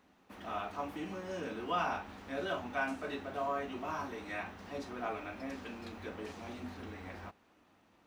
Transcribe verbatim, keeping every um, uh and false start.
ทำฝีมือหรือว่าในเรื่องของการประดิษฐ์ประดอยอยู่บ้านอะไรเงี้ยให้ใช้เวลาเหล่านั้นให้เป็นเกิดประโยชน์มากยิ่งขึ้นอะไรเงี้ยครับ